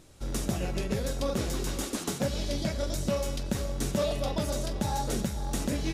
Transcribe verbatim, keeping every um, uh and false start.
Para tener el poder, desde que ya comenzó, todos vamos a sentar.